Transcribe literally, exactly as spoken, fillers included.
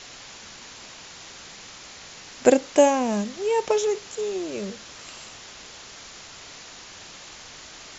братан я пошутил